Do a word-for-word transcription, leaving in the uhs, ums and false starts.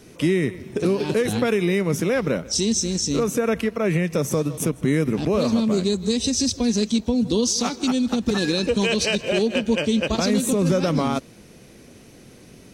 aqui, o ex-Peri Lima, se lembra? Sim, sim, sim. Trouxeram aqui pra gente a soda de São Pedro. Rapaz, boa, rapaz. Meu amigo, deixa esses pães aqui, pão doce, só aqui mesmo em Campina Grande, pão doce de coco, porque em Passo... Lá em São José da Mata.